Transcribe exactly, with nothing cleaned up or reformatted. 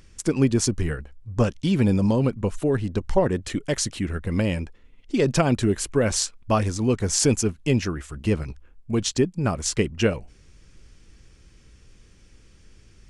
instantly disappeared. But even in the moment before he departed to execute her command, he had time to express by his look a sense of injury forgiven, which did not escape Joe.